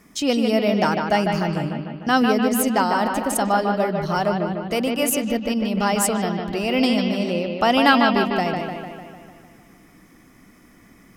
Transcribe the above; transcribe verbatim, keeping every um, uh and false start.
Year end ಆಗ್ತಾ ಇದ್ದಾಗೆ ನಾವು ಎದುರಿಸಿದ ಆರ್ಥಿಕ ಸವಾಲುಗಳ ಭಾರವು ತೆರಿಗೆ ಸಿದ್ಧತೆ ನಿಭಾಯಿಸೋ ನನ್ನ ಪ್ರೇರಣೆಯ ಮೇಲೆ ಪರಿಣಾಮ ಬೀರ್ತಾ ಇದೆ.